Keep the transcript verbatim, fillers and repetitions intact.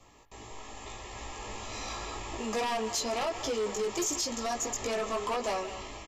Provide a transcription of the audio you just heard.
Grand Cherokee две тысячи двадцать первого года.